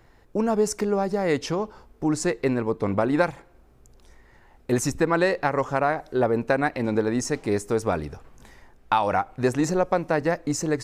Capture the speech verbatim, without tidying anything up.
Una vez que lo haya hecho, pulse en el botón validar. El sistema le arrojará la ventana en donde le dice que esto es válido. Ahora, deslice la pantalla y seleccione